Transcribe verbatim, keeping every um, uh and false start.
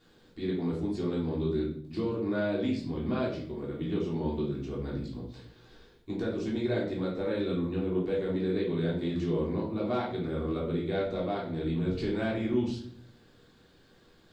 capire come funziona il mondo del giornalismo, il magico, meraviglioso mondo del giornalismo. Intanto sui migranti, Mattarella, l'Unione Europea cambia le regole anche il giorno, la Wagner, la brigata Wagner, i mercenari russi.